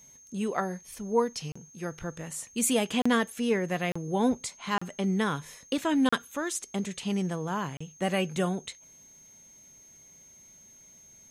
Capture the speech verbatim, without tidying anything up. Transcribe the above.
You are thwarting your purpose. You see, I cannot fear that I won't have enough if I'm not first entertaining the lie that I don't